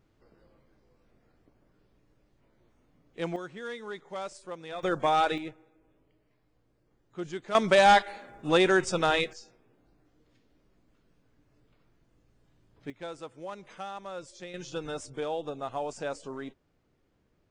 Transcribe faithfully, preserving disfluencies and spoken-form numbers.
And we're hearing requests from the other body. Could you come back later tonight? Because if one comma is changed in this bill, then the House has to read.